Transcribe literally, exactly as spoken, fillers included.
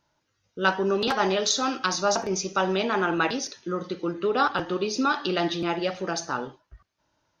L'economia de Nelson es basa principalment en el marisc, l'horticultura, el turisme i l'enginyeria forestal.